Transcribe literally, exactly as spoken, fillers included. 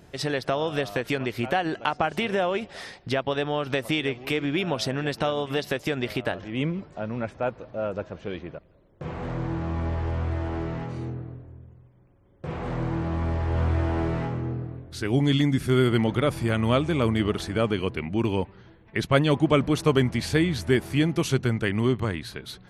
Es el estado de excepción digital. A partir de hoy ya podemos decir que vivimos en un estado de excepción digital. Vivim en un estat d'excepció digital. Según el índice de democracia anual de la Universidad de Gotemburgo, España ocupa el puesto veintiséis de ciento setenta y nueve países.